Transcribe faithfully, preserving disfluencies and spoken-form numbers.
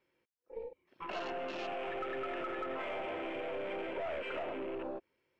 Viacom.